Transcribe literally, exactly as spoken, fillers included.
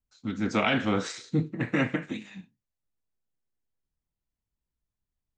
Das wird nicht so einfach.